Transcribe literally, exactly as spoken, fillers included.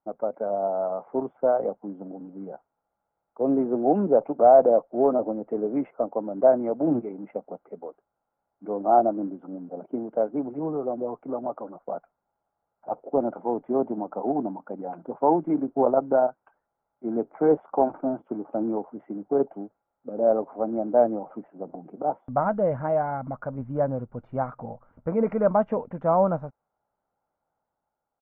napata fursa ya kuizungumzia. Kwa nilizungumza tu baada ya kuona kwenye television kwamba ndani ya bunge imeshakuwa tabled. Ndio maana mimi nilizungumza, lakini utaratibu ni ule ambao kila mwaka unafuata. Hakuwa na tofauti yote mwaka huu na mwaka jana. Tofauti ilikuwa labda ile press conference tulifanyia ofisini kwetu badala ya kufanyia ndani ya ofisi za bunge. Basi baada ya haya makabidhiano ya ripoti yako, pengine kile ambacho tutaona sasa